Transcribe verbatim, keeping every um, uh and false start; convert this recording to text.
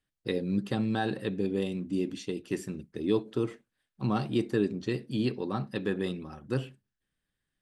E, mükemmel ebeveyn diye bir şey kesinlikle yoktur. Ama yeterince iyi olan ebeveyn vardır.